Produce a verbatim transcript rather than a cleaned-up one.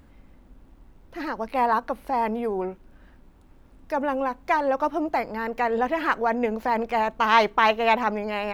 ถ้าหากว่าแกรักกับแฟนอยู่กำลังรักกันแล้วก็เพิ่งแต่งงานกันแล้วถ้าหากวันหนึ่งแฟนแกตายไปแกจะทำยังไง